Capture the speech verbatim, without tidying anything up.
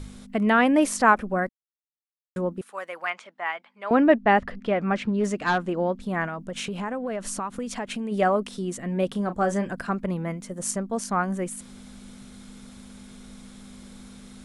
At nine, they stopped work before they went to bed. No one but Beth could get much music out of the old piano, but she had a way of softly touching the yellow keys and making a pleasant accompaniment to the simple songs they sang.